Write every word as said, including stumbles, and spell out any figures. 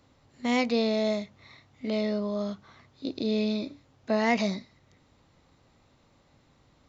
Medley in Britain.